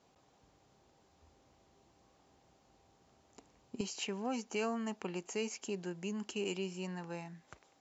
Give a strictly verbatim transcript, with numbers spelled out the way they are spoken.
из чего сделаны полицейские дубинки резиновые